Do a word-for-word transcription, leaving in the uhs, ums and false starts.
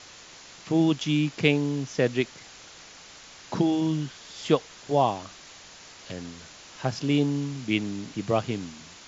Foo Chee Keng Cedric, Khoo Seock Wan, and Haslir Bin Ibrahim.